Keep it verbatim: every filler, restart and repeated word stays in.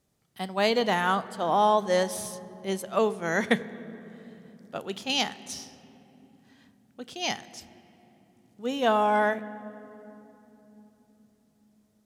and wait it out till all this is over. But we can't. We can't. We are